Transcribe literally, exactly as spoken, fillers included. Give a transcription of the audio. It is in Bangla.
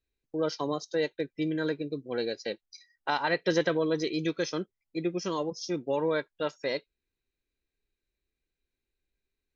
পুরো সমাজটাই একটা ক্রিমিনালে কিন্তু ভরে গেছে। আ- আরেকটা যেটা বললে যে এডুকেশন, এডুকেশন অবশ্যই বড় একটা ফ্যাক্ট।